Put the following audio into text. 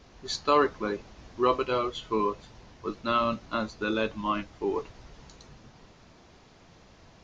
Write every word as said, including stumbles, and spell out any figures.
Historically, Robideau's Fort was known as the Lead Mine Fort.